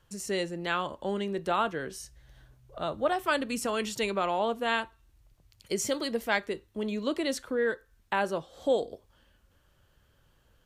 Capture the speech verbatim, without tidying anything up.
is and now owning the Dodgers. Uh, what I find to be so interesting about all of that is simply the fact that when you look at his career as a whole,